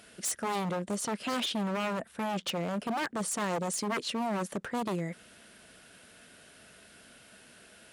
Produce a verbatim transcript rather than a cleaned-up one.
exclaimed of the Circassian walnut furniture, and could not decide as to which room was the prettier.